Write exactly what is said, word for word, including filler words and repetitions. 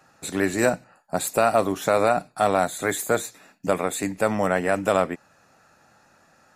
L'església està adossada a les restes del recinte emmurallat de la vila.